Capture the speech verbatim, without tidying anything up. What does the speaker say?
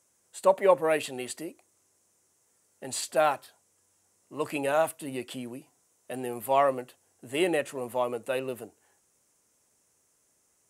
Stop your operation Nistic and start looking after your kiwi and the environment, their natural environment they live in.